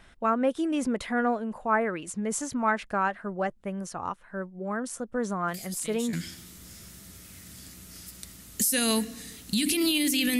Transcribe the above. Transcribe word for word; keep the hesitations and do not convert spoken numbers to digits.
While making these maternal inquiries, Missus Marsh got her wet things off, her warm slippers on, and sitting... So, you can use even